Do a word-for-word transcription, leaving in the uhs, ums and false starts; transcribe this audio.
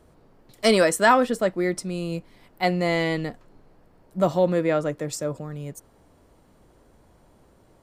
Anyway, so that was just, like, weird to me. And then the whole movie, I was like, they're so horny. It's